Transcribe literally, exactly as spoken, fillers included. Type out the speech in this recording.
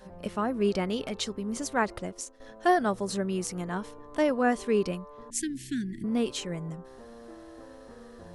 If I read any, it shall be Missus Radcliffe's. Her novels are amusing enough. They are worth reading. Some fun and nature in them.